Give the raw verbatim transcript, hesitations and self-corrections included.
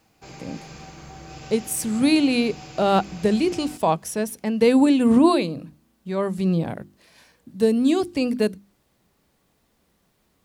It's really uh, the little foxes, and they will ruin your vineyard. The new thing that